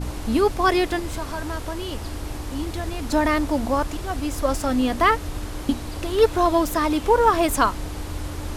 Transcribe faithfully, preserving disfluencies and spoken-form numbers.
यो पर्यटन सहरमा पनि इन्टरनेट जडानको गति र विश्वसनीयता निकै प्रभावशाली पो रहेछ।